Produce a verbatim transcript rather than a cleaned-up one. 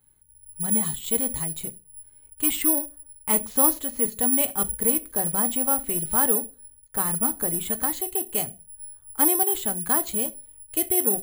મને આશ્ચર્ય થાય છે કે શું એક્ઝોસ્ટ સિસ્ટમને અપગ્રેડ કરવા જેવા ફેરફારો કારમાં કરી શકાશે કે કેમ, અને મને શંકા છે કે તે રોકાણ